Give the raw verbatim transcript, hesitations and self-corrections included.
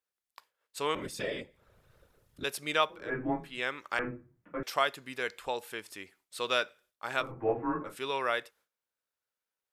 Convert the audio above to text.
So when we say, let's meet up at one p m, I try to be there at twelve fifty so that I have a buffer, I feel alright.